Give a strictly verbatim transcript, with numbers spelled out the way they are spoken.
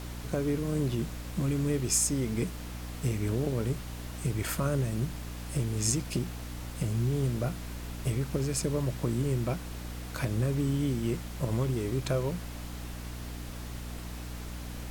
birungi mulimu ebisiige, ebiwoole, ebifaananyi, emiziki, ennyimba, ebikozesebwa mu kuyimba, kannabiyiiye omuli ebitabo,